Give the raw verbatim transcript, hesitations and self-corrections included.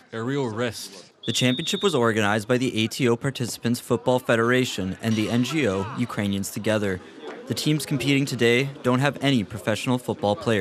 a real risk. The championship was organized by the A T O Participants Football Federation and the N G O Ukrainians Together. The teams competing today don't have any professional football players.